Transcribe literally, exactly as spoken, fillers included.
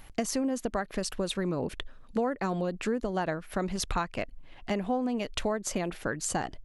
As soon as the breakfast was removed, Lord Elmwood drew the letter from his pocket, and holding it towards Sandford, said,